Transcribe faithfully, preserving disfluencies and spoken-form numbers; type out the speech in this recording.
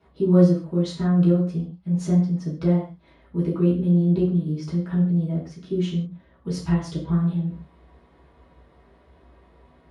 He was, of course, found guilty, and sentence of death, with a great many indignities to accompany the execution, was passed upon him.